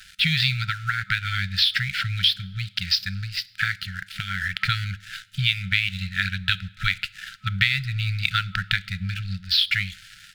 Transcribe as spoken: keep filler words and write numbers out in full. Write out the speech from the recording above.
Choosing with a rapid eye the street from which the weakest and least accurate fire had come, he invaded it at a double quick, abandoning the unprotected middle of the street.